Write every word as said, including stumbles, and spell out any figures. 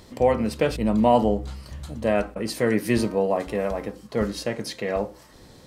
Important, especially in a model that is very visible, like a, like a thirty second scale.